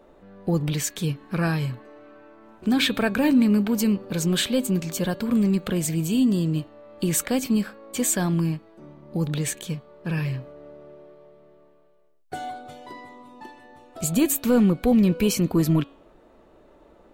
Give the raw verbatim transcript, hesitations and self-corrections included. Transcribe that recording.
Отблески рая. В нашей программе мы будем размышлять над литературными произведениями и искать в них те самые отблески рая. С детства мы помним песенку из мультфильма